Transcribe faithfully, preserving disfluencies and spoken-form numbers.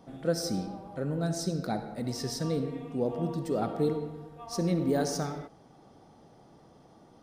Resi, renungan singkat edisi Senin dua puluh tujuh April, Senin biasa